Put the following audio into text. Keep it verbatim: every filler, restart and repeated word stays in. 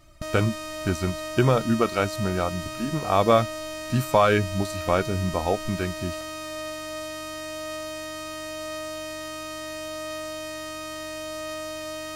Denn wir sind immer über dreißig Milliarden geblieben, aber DeFi muss sich weiterhin behaupten, denke ich.